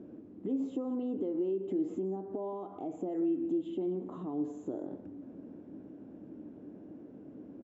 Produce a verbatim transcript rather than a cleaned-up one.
Please show me the way to Singapore Accreditation Council.